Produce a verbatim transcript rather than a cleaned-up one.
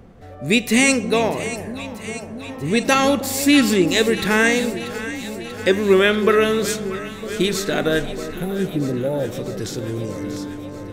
We thank God without ceasing. Every time, every remembrance, he started thanking the Lord for the testimonies.